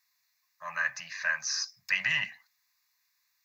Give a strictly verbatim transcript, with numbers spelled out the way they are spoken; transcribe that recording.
on that defense, baby.